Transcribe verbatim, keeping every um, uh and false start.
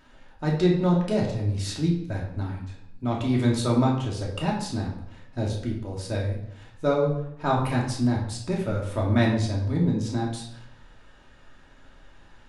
I did not get any sleep that night, not even so much as a cat's nap, as people say, though how cats' naps differ from men's and women's naps